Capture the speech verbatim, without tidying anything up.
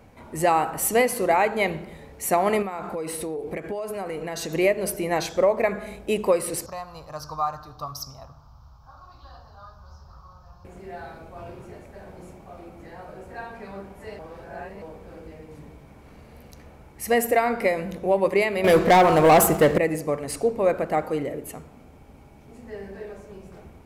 za sve suradnje sa onima koji su prepoznali naše vrijednosti i naš program i koji su spremni razgovarati u tom smjeru. Kako vi gledate na ovaj prosvjed koalicija, stranke od C? Sve stranke u ovo vrijeme imaju pravo na vlastite predizborne skupove, pa tako i ljevica.